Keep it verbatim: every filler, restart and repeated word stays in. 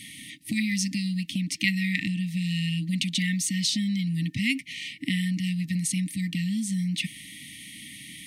Four years ago, we came together out of a winter jam session in Winnipeg, and uh, we've been the same four gals and